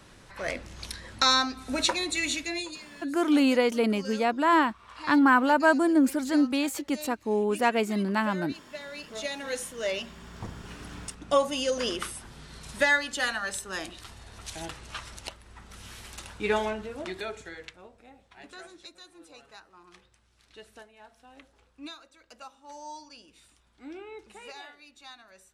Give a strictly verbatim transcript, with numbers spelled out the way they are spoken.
गोरलै रायज्लायनाय गैयाब्ला आं माब्लाबाबो नोंसोरजों बे सिकित्साखौ जागायजेननो नाङामोन। Over your leaf, very generously. Uh, you don't want to do it? You go, Trude. Okay. It doesn't. It doesn't take that long. Just on the outside? No, it's the whole leaf. Okay. Very generous.